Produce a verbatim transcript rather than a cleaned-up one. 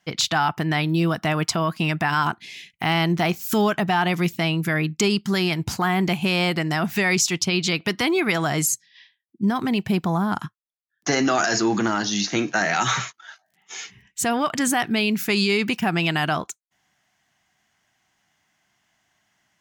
stitched up and they knew what they were talking about, and they thought about everything very deeply and planned ahead, and they were very strategic. But then you realize not many people are. They're not as organised as you think they are. So what does that mean for you becoming an adult?